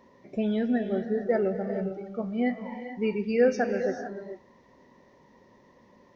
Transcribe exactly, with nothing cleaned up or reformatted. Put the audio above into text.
pequeños negocios de alojamiento y comida dirigidos a los